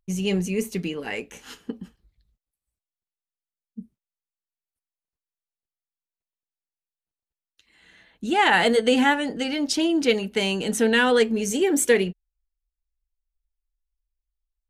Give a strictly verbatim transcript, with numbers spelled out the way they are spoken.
museums used to be like. Yeah, and they haven't they didn't change anything. And so now like museums study